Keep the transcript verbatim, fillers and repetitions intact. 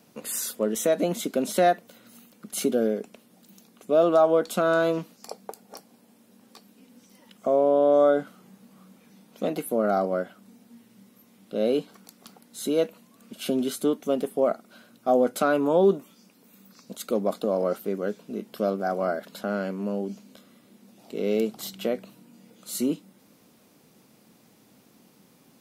For the settings, you can set it's either twelve hour time or twenty-four hour. Okay, see it? It changes to twenty-four hour time mode. Let's go back to our favorite, the twelve hour time mode. Okay, let's check. See?